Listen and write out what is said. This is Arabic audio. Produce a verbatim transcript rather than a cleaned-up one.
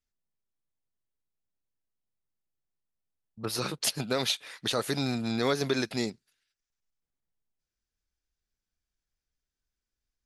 بالظبط. ده مش مش عارفين نوازن بين الاتنين.